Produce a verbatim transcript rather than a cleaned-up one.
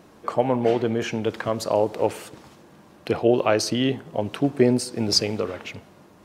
Common mode emission that comes out of the whole I C on two pins in the same direction.